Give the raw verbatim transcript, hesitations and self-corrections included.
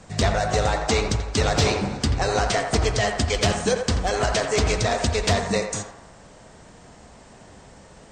Quebra de latim, de latim. Ela desce que desce que desce. Ela desce que desce que desce.